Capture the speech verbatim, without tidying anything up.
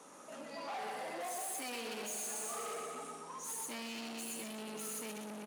seis, seis, seis, seis.